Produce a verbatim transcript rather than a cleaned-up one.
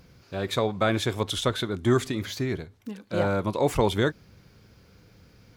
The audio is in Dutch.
Ja, ik zou bijna zeggen wat we straks hebben, durf te investeren. Ja. Uh, want overal is werk.